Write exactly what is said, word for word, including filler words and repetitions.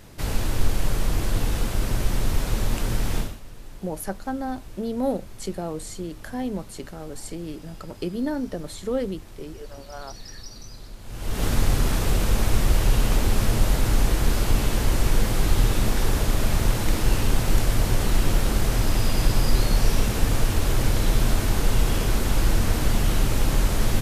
もう魚身も違うし貝も違うし、なんかもうエビなんての白エビっていうのが